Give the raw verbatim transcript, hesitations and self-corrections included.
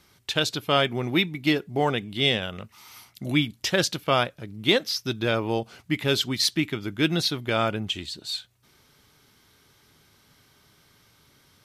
testified when we get born again, we testify against the devil because we speak of the goodness of God and Jesus.